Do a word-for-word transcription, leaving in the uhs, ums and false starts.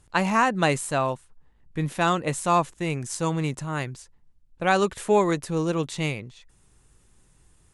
I had myself been found a soft thing so many times that I looked forward to a little change.